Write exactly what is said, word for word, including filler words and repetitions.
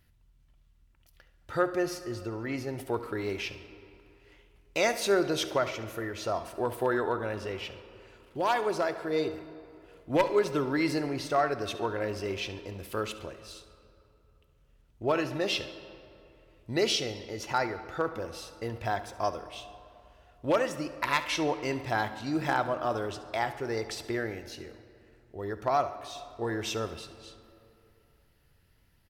Purpose is the reason for creation. Answer this question for yourself or for your organization. Why was I created? What was the reason we started this organization in the first place? What is mission? Mission is how your purpose impacts others. What is the actual impact you have on others after they experience you, or your products, or your services?